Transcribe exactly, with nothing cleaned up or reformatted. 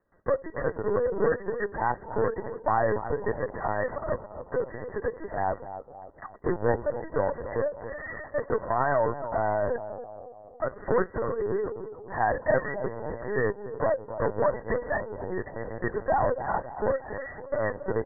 but because of the word your passport expires within the time of the visa that you have, it won't let you go on the trip. And so Miles, uh, unfortunately, had everything he needed, but the one thing that he needed is a valid passport. And so they